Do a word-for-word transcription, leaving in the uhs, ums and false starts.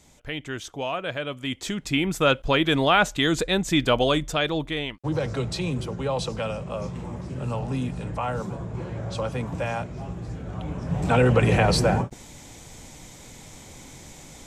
Painter's squad ahead of the two teams that played in last year's N C double A title game. We've had good teams, but we also got a, a an elite environment. So I think that not everybody has that.